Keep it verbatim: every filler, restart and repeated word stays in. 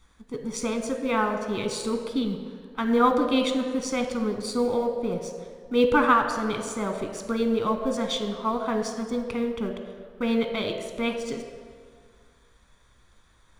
that the sense of reality is so keen and the obligation of the settlement so obvious may perhaps in itself explain the opposition Hull House had encountered when it expressed its